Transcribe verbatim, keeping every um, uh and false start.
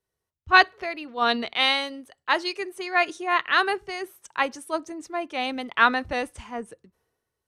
Part thirty-one, and as you can see right here, Amethyst, I just logged into my game and Amethyst has